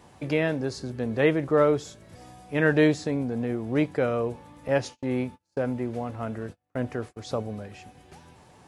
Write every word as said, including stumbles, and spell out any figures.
Again, this has been David Gross introducing the new Ricoh S G seventy-one hundred printer for sublimation.